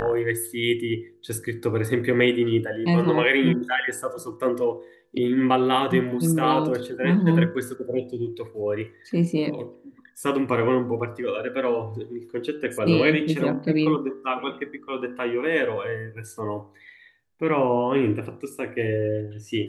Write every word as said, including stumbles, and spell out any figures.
o i vestiti, c'è scritto per esempio Made in Italy, quando esatto. magari in Italia è stato soltanto imballato, imbustato, Imballato. eccetera, eccetera, e Mhm. questo è prodotto tutto fuori. Sì, sì, Oh, È stato un paragone un po' particolare, però il concetto è quello. sì, Magari sì, sì, c'era ho un piccolo capito. dettaglio, qualche piccolo dettaglio vero e il resto no. Però niente, fatto sta che sì,